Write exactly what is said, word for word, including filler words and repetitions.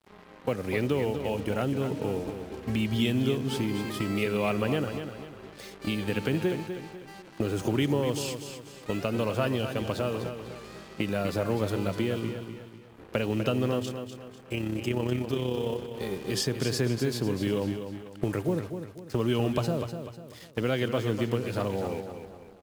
Bueno, riendo o llorando o viviendo sin, sin miedo al mañana. Y de repente nos descubrimos, contando los años que han pasado y las arrugas en la piel, preguntándonos en qué momento ese presente se volvió un recuerdo, se volvió un pasado. Es verdad que el paso del tiempo es algo